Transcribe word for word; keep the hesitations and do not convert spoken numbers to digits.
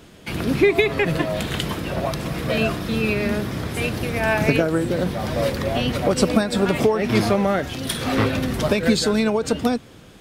Thank you. Thank you, guys. The guy right there. Thank What's you. the plans for the Ford? Thank you so much. Thank you, Selena. What's the plan?